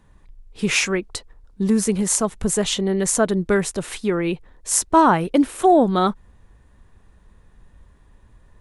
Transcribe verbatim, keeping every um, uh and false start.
he shrieked, losing his self-possession in a sudden burst of fury. "Spy! Informer!"